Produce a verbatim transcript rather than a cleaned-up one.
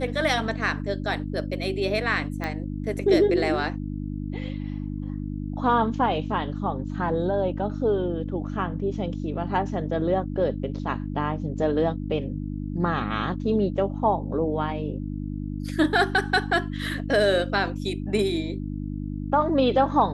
ฉันก็เลยเอามาถามเธอก่อนเผื่อเป็นไอเดียให้หลานฉันเธอจะเกิดเป็นอะไรวะความใฝ่ฝันของฉันเลยก็คือทุกครั้งที่ฉันคิดว่าถ้าฉันจะเลือกเกิดเป็นสัตว์ได้ฉันจะเลือกเป็นหมาที่มีเจ้าของรวยเออความคิดดีต้องมีเจ้าของ